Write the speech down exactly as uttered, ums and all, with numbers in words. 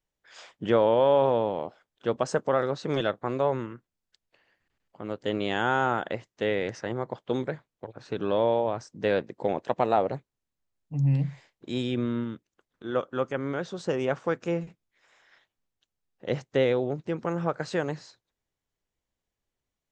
Yo, yo pasé por algo similar cuando, mm, cuando tenía este, esa misma costumbre, por decirlo as- de- de- con otra palabra. Ujú. Y mm, lo, lo que a mí me sucedía fue que este, hubo un tiempo en las vacaciones